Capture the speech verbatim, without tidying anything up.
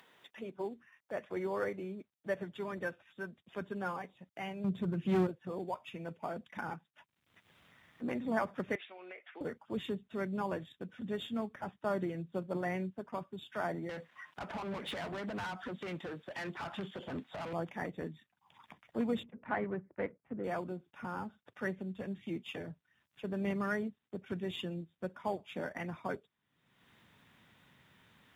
people that we already that have joined us for, for tonight, and to the viewers who are watching the podcast. The Mental Health Professional Network wishes to acknowledge the traditional custodians of the lands across Australia upon which our webinar presenters and participants are located. We wish to pay respect to the elders past, present and future, for the memories, the traditions, the culture and hopes